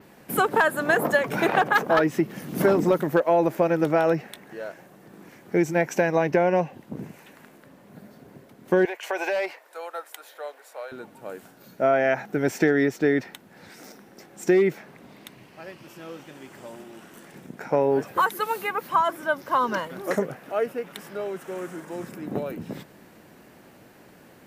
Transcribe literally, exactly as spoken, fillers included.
So pessimistic. Oh, you see, Phil's looking for all the fun in the valley. Yeah. Who's next down line? Donal? Verdict for the day? Donal's the strongest silent type. Oh yeah, the mysterious dude. Steve? I think the snow is going to be cold. Cold. Oh, someone give a positive comment. I think the snow is going to be mostly white.